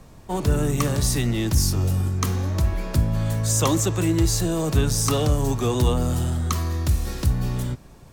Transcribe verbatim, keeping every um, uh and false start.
Ясеница, солнце принесет из-за угла.